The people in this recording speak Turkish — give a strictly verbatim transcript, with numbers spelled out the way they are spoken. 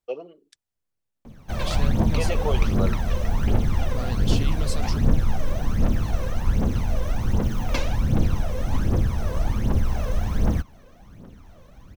Bunların şey gene koyduklar. Aynen şeyi mesela çok